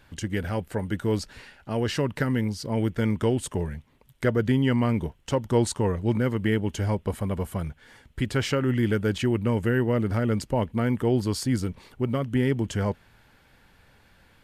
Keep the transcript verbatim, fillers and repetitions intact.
to get help from, because our shortcomings are within goal scoring. Gabadinho Mango, top goal scorer, will never be able to help Bafana Bafana. Peter Shalulile, that you would know very well at Highlands Park, nine goals a season, would not be able to help.